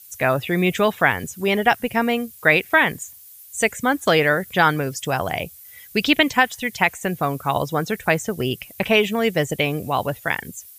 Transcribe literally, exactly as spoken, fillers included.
go. Through mutual friends, we ended up becoming great friends. Six months later, John moves to L A. We keep in touch through texts and phone calls once or twice a week, occasionally visiting while with friends.